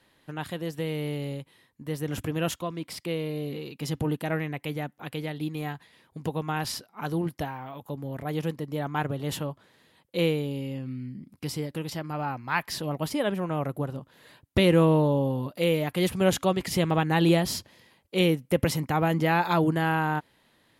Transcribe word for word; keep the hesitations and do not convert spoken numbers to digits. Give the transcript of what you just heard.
personaje desde, desde los primeros cómics que, que se publicaron en aquella, aquella línea un poco más adulta, o como rayos lo entendiera Marvel, eso, eh, que se, creo que se llamaba Max o algo así, ahora mismo no lo recuerdo, pero eh, aquellos primeros cómics que se llamaban Alias, eh, te presentaban ya a una...